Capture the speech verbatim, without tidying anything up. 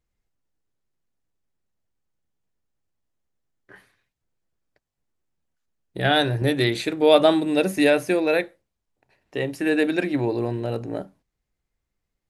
Yani ne değişir? Bu adam bunları siyasi olarak temsil edebilir gibi olur onlar adına.